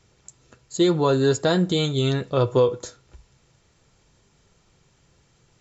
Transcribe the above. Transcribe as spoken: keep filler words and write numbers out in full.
She was standing in a boat.